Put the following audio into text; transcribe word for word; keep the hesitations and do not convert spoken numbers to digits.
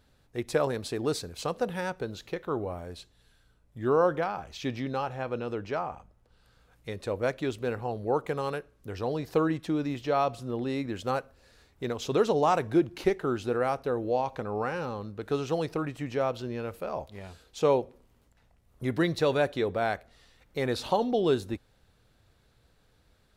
They tell him, say, listen, if something happens kicker-wise, you're our guy. Should you not have another job? And Telvecchio's been at home working on it. There's only thirty-two of these jobs in the league. There's not, you know, so there's a lot of good kickers that are out there walking around because there's only thirty-two jobs in the N F L. Yeah. So you bring Telvecchio back, and as humble as the